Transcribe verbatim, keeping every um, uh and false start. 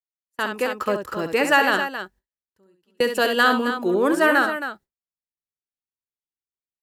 सामकें खतखतें जालां. थंय कितें चल्लां म्हूण कोण जाणा.